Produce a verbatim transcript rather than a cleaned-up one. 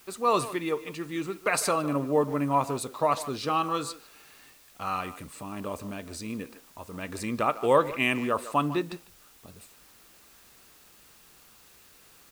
as well as video interviews with best-selling and award-winning authors across the genres. Uh, you can find Author Magazine at author magazine dot org, and we are funded by the